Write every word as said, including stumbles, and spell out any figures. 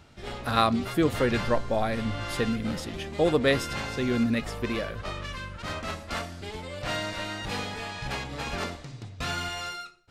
um, feel free to drop by and send me a message. All the best. See you in the next video.